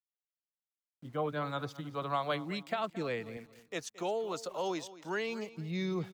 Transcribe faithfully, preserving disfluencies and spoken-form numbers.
You go down another street, you go the wrong way, recalculating. And its goal was to always bring you